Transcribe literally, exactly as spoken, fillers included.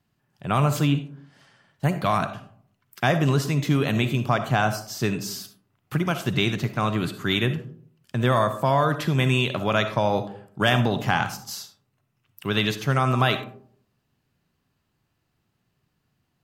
And honestly, thank God. I've been listening to and making podcasts since pretty much the day the technology was created, and there are far too many of what I call ramble casts, where they just turn on the mic,